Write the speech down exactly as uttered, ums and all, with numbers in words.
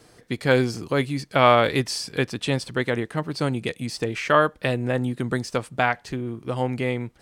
because like you, uh, it's it's a chance to break out of your comfort zone. You get you stay sharp, and then you can bring stuff back to the home game